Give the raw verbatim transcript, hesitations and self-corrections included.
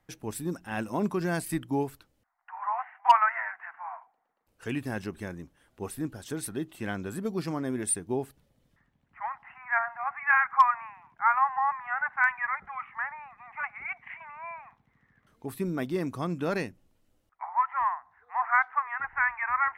پرسیدیم الان کجا هستید؟ گفت درست بالای ارتفاع. خیلی تعجب کردیم. پرسیدیم پس چرا صدای تیراندازی به گوش ما نمیرسه؟ گفت چون تیراندازی در کار نیم. الان ما میان سنگرهای دشمنیم. اینجا هیچی نیم. گفتیم مگه امکان داره؟ آقا جان ما حتی میان سنگرها هم